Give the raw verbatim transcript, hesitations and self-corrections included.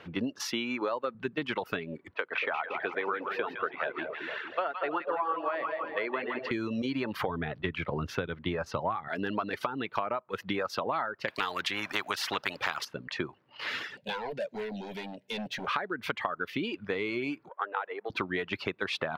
didn't see, well, the, the digital thing took a shock because they were into film pretty heavy. But they went the wrong way. They went into medium format digital instead of D S L R. And then when they finally caught up with D S L R technology, it was slipping past them too. Now that we're moving into hybrid photography, they are not able to re-educate their staff